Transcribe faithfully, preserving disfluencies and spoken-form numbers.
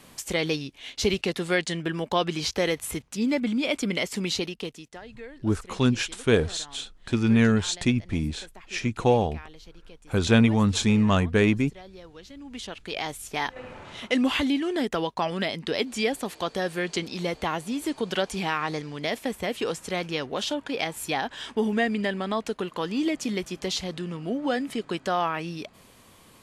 أسترالي. شركة فيرجن بالمقابل اشترت ستين بالمئة من أسهم شركة تايجر. With clenched fists to the nearest teepees, she called, "Has anyone seen my baby?" وجنوب شرق آسيا. المحللون يتوقعون أن تؤدي صفقة فيرجن إلى تعزيز قدرتها على المنافسة في أستراليا وشرق آسيا، وهما من المناطق القليلة التي تشهد نمواً في قطاع